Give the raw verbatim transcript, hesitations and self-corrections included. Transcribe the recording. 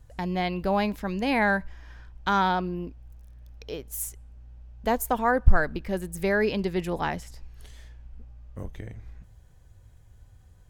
And then going from there, um, it's that's the hard part because it's very individualized. Okay.